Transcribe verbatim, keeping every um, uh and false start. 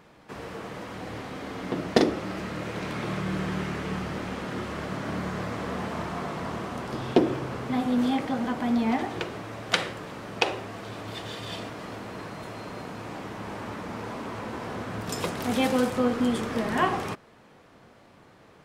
Nah, ini ya kelengkapannya. Ada baut-bautnya juga.